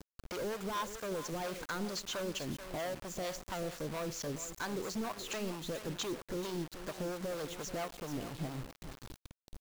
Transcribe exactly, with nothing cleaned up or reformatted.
The old rascal, his wife, and his children all possessed powerful voices, and it was not strange that the Duke believed the whole village was welcoming him.